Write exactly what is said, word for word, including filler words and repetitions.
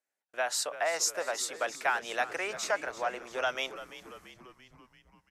verso est, verso i Balcani e la Grecia, graduale miglioramento